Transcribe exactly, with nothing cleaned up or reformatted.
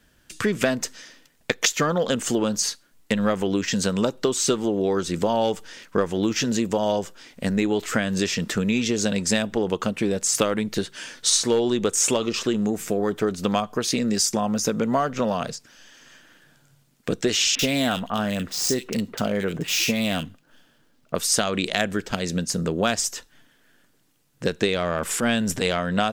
prevent external influence in revolutions and let those civil wars evolve, revolutions evolve, and they will transition. Tunisia is an example of a country that's starting to slowly but sluggishly move forward towards democracy, and the Islamists have been marginalized. But this sham, I am sick and tired of the sham of Saudi advertisements in the West, that they are our friends, they are not.